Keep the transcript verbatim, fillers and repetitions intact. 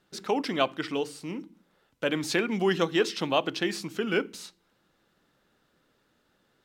das Coaching abgeschlossen, bei demselben, wo ich auch jetzt schon war, bei Jason Phillips.